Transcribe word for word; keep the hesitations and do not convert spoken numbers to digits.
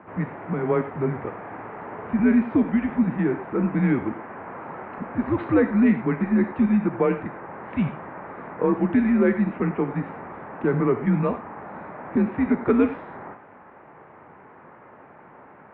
with my wife Lalita. Scenery is so beautiful here, it's unbelievable. This looks like lake, but this is actually the Baltic Sea. Our hotel is right in front of this camera view now. You can see the colors